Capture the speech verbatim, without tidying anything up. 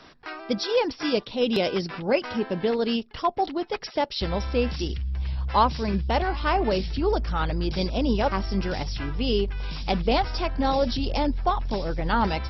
The G M C Acadia is great capability coupled with exceptional safety, offering better highway fuel economy than any other passenger S U V, advanced technology and thoughtful ergonomics.